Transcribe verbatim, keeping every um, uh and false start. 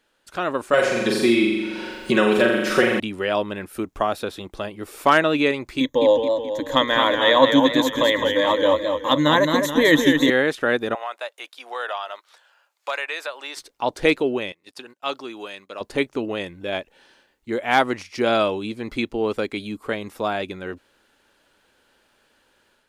It's kind of refreshing to see, you know, with every train derailment and food processing plant, you're finally getting people, people to come out, and they all do the disclaimers. They all go, I'm not I'm a conspiracy theorist, right? They don't want that icky word on them. But it is at least, I'll take a win. It's an ugly win, but I'll take the win that your average Joe, even people with like a Ukraine flag in their